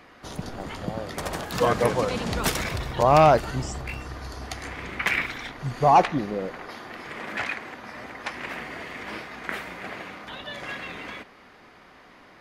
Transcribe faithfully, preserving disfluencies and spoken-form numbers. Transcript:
Yeah, go for it. Fuck, he's... He's blocking it.